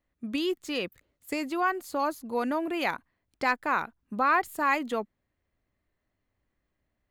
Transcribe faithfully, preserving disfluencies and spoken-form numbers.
ᱵᱤᱪᱮᱯᱷ Schezwan sauce ᱜᱚᱱᱚᱝ ᱨᱮᱭᱟᱜ ᱴᱟᱠᱟ ᱵᱟᱨ ᱥᱟᱭ ᱡᱚᱯᱚᱲ